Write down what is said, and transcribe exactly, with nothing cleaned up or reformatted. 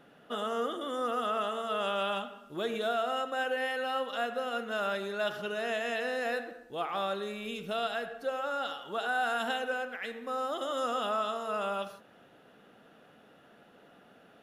ويامر إلو أذناي الأخرين وعلي ثأتا وآهرا عماخ